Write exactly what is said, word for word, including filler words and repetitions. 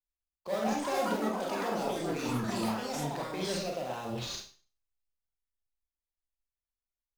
Consta d'una petita nau coríntia, amb capelles laterals.